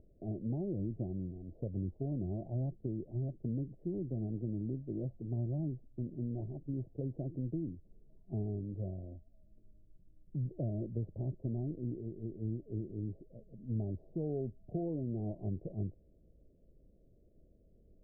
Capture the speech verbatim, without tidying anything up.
at my age, I mean, I'm seventy-four now, I have to I have to make sure that I'm going to live the rest of my life in, in the happiest place I can be. And uh, uh, this past tonight is, is, is my soul pouring out onto, onto